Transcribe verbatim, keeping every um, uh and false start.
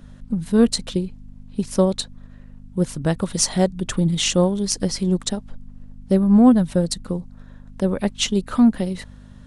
Vertically, he thought, with the back of his head between his shoulders as he looked up. They were more than vertical, they were actually concave.